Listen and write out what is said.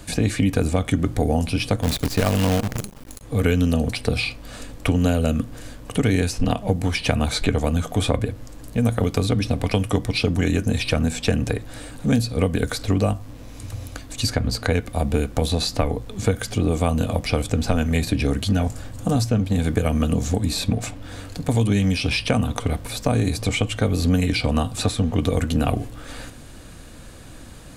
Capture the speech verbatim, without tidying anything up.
W tej chwili te dwa kuby połączyć taką specjalną rynną, czy też tunelem, który jest na obu ścianach skierowanych ku sobie. Jednak aby to zrobić, na początku potrzebuję jednej ściany wciętej, a więc robię ekstruda, wciskam Escape, aby pozostał wyekstrudowany obszar w tym samym miejscu, gdzie oryginał, a następnie wybieram menu W i Smooth. To powoduje mi, że ściana, która powstaje, jest troszeczkę zmniejszona w stosunku do oryginału.